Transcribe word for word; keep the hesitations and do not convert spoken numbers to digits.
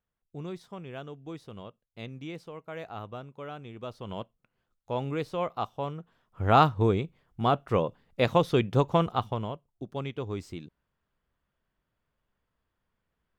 ঊনৈছশ নিৰানব্বৈ চনত এনডিএ চৰকাৰে আহ্বান কৰা নিৰ্বাচনত কংগ্ৰেছৰ আসন হ্ৰাস হৈ মাত্ৰ এশ চৈধ্য খন আসনত উপনীত হৈছিল।